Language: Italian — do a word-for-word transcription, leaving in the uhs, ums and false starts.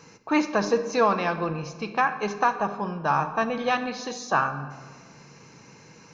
Questa sezione agonistica è stata fondata negli anni sessanta.